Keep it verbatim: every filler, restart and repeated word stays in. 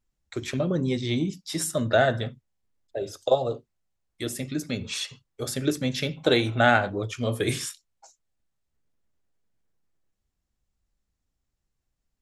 que eu tinha uma mania de ir de sandália à escola e eu simplesmente, eu simplesmente entrei na água de uma vez.